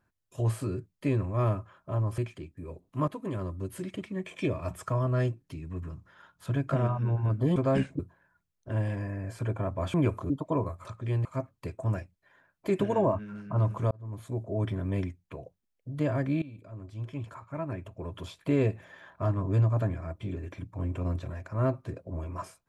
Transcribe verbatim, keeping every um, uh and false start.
歩数っていうのが、あの、できていくよ。まあ、特にあの、物理的な機器を扱わないっていう部分。それかうん、ら、あの、まあ、うん、電気代、えー、それから場所力というところが削減でかかってこない。っていううん、ところは、あの、クうん、ラウドのすごく大きなメリットであり、あの、人件費かからないところとして、あの、上の方にはアピールできるポイントなんじゃないかなって思います。